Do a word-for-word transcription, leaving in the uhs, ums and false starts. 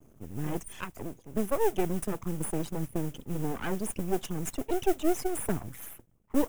right? Before I get into our conversation, I think, you know, I'll just give you a chance to introduce yourself. Who